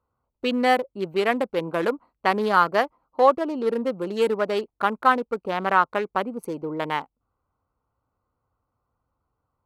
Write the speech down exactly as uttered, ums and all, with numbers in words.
பின்னர் இவ்விரண்டு பெண்களும் தனியாக ஹோட்டலில் இருந்து வெளியேறுவதை கண்காணிப்பு கேமராக்கள் பதிவு செய்துள்ளன.